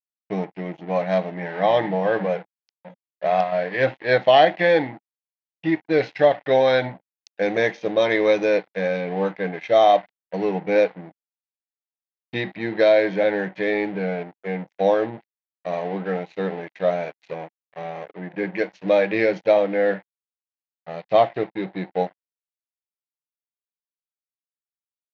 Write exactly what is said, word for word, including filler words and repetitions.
to it was about having me around more. But uh, if if I can keep this truck going and make some money with it and work in the shop a little bit and keep you guys entertained and informed, uh, we're going to certainly try it. So uh, we did get some ideas down there. Uh, talked to a few people.